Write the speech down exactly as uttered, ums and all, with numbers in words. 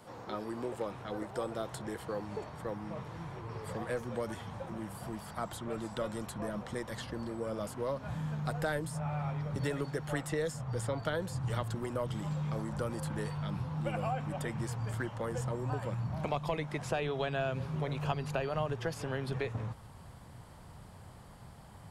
and we move on. And we've done that today from from from everybody. We've, we've absolutely dug in today and played extremely well as well. At times, it didn't look the prettiest, but sometimes you have to win ugly, and we've done it today. And you know, we take these three points and we move on. And my colleague did say when um, when you come in today, when oh, the dressing room's a bit